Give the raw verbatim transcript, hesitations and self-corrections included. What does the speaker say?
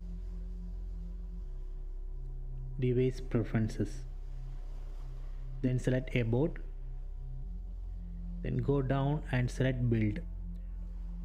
Device preferences, then select about, then go down and select build.